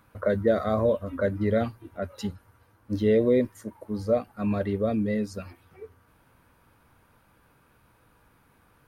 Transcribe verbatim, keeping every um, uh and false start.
akajya aho akagira ati “Jyewe mfukuza amariba meza